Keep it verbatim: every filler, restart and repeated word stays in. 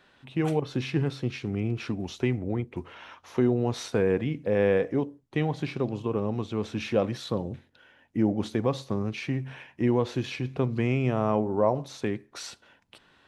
Que eu assisti recentemente, gostei muito, foi uma série. É, eu tenho assistido alguns doramas, eu assisti A Lição, eu gostei bastante. Eu assisti também ao Round Six,